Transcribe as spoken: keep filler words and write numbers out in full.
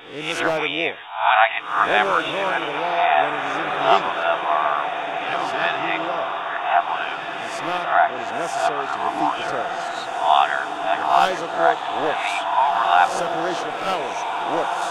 In the right of war. Never ignoring the law when it is inconvenient. That is not who we are. It's not what is necessary to defeat the terrorists. The FISA court works. Separation of powers works.